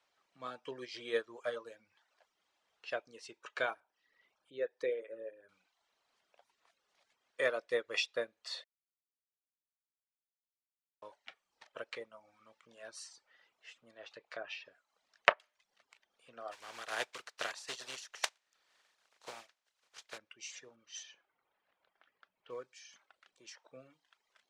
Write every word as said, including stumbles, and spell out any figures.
uma antologia do Alien, que já tinha sido por cá, e até uh, era até bastante, para quem não, não conhece, isto tinha nesta caixa enorme Amarai, porque traz seis discos com, portanto, os filmes todos, disco um,